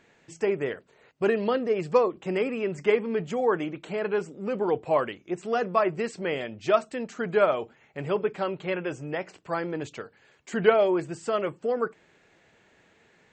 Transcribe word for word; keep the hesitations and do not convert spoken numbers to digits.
stay there. But in Monday's vote, Canadians gave a majority to Canada's Liberal Party. It's led by this man, Justin Trudeau, and he'll become Canada's next Prime Minister. Trudeau is the son of former